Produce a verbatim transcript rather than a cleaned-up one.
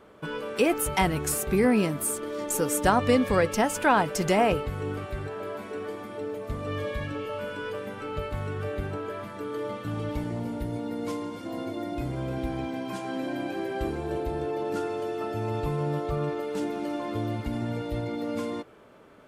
It's an experience, so stop in for a test drive today.